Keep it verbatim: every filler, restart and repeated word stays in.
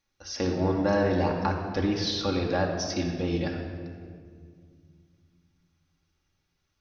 Segunda de la actriz Soledad Silveira.